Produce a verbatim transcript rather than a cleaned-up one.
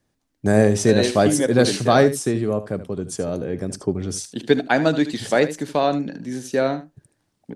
Nee, ich sehe in der Äh, viel Schweiz, mehr in der Potenzial. Schweiz sehe ich überhaupt kein Potenzial, ey. Ganz komisches. Ich bin einmal durch die Schweiz gefahren dieses Jahr